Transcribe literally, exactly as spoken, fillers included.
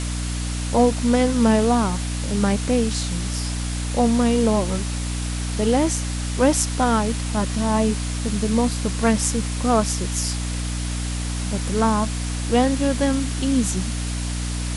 Augment my love and my patience, O my Lord. The less respite had I from the most oppressive crosses, but love rendered them easy.